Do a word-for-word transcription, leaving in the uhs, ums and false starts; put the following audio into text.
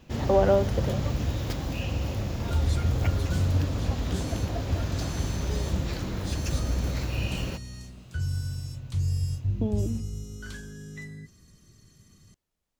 حوارات كده. مم.